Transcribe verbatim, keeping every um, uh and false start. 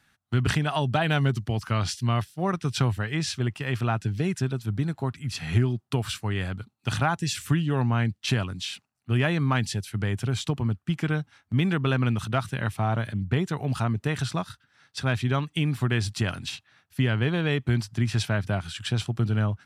We beginnen al bijna met de podcast, maar voordat het zover is, wil ik je even laten weten dat we binnenkort iets heel tofs voor je hebben. De gratis Free Your Mind Challenge. Wil jij je mindset verbeteren, stoppen met piekeren, minder belemmerende gedachten ervaren en beter omgaan met tegenslag? Schrijf je dan in voor deze challenge via w w w punt driehonderdzesenzestig dagen succesvol punt n l